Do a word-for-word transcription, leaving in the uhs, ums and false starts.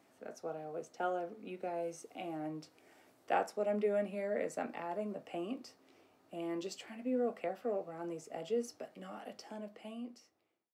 That's what I always tell you guys, and that's what I'm doing here is I'm adding the paint and just trying to be real careful around these edges, but not a ton of paint.